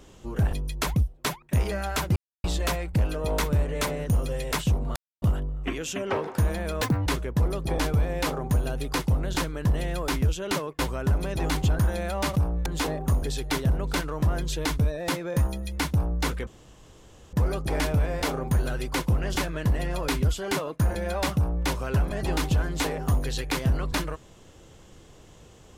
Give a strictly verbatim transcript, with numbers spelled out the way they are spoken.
Ella dice que lo heredó de su mamá y yo se lo creo, porque por lo que veo rompe la disco con ese meneo. Y yo se lo que ojalá me dé un charreo, aunque sé que ya no creen romance, baby, porque por lo que veo rompe la disco con ese meneo. Y yo se lo creo, ojalá me dé un chance, aunque sé que ya no creen romance.